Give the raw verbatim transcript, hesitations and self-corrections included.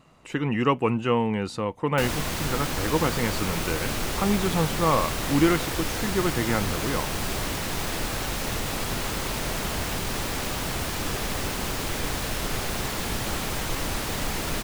최근 유럽 원정에서 코로나십구 확진자가 대거 발생했었는데 황의조 선수가 우려를 싣고 출격을 대기한다고요?